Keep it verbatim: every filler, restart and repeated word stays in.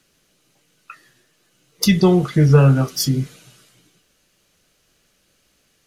Qui donc les a avertis?